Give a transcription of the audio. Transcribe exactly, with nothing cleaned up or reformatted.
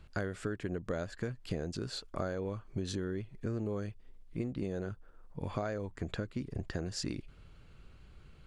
I refer to Nebraska, Kansas, Iowa, Missouri, Illinois, Indiana, Ohio, Kentucky, and Tennessee.